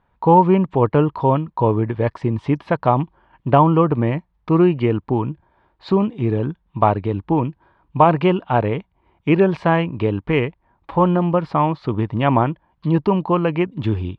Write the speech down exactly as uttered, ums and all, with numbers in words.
CoWIN portal ᱠᱷᱚᱱ covid vaccine ᱥᱤᱫ ᱥᱟᱠᱟᱢ ᱰᱟᱣᱩᱱᱞᱳᱰ ᱢᱮ ᱛᱩᱨᱩᱭᱜᱮᱞ ᱯᱩᱱ ,ᱥᱩᱱ ᱤᱨᱟᱹᱞ ,ᱵᱟᱨᱜᱮᱞ ᱯᱩᱱ ,ᱵᱟᱨᱜᱮᱞ ᱟᱨᱮ ,ᱤᱨᱟᱹᱞ ᱥᱟᱭ ᱜᱮᱞ ᱯᱮ ᱯᱷᱚᱱ ᱱᱚᱢᱵᱚᱨ ᱥᱟᱣ ᱥᱩᱵᱤᱫᱷ ᱧᱟᱢᱟᱱ ᱧᱩᱛᱩᱢ ᱠᱚ ᱞᱟᱹᱜᱤᱫ ᱡᱩᱦᱤ ᱾